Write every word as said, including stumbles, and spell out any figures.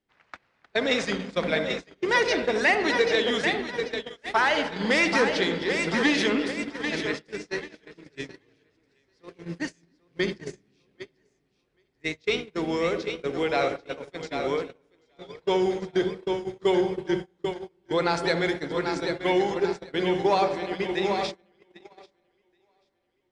Amazing use of language. Imagine the language that they're using. Five major changes, revisions, and they still say changes. So in this major, they change the word, the word out, the offensive word. Code, code, code, code. Go and ask the Americans. Go and ask them. Code. When you go out, when you meet the English.